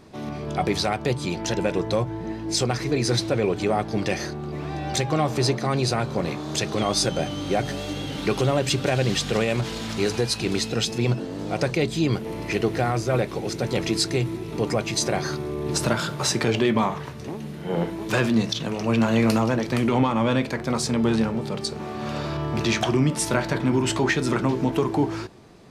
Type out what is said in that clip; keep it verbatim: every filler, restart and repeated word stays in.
aby v zápětí předvedl to, co na chvíli zastavilo divákům dech. Překonal fyzikální zákony, překonal sebe. Jak? Dokonale připraveným strojem, jezdeckým mistrovstvím a také tím, že dokázal, jako ostatně vždycky, potlačit strach. Strach asi každý má. Vevnitř, nebo možná někdo navenek. Ten, kdo ho má navenek, tak ten asi nebude jezdit na motorce. Když budu mít strach, tak nebudu zkoušet zvrhnout motorku.